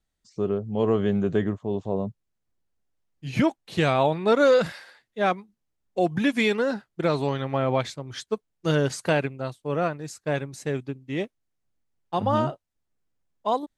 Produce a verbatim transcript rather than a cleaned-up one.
Morrowind'de Daggerfall'u falan. Yok ya onları ya Oblivion'ı biraz oynamaya başlamıştım. Ee, Skyrim'den sonra hani Skyrim'i sevdim diye. Hı hı. Ama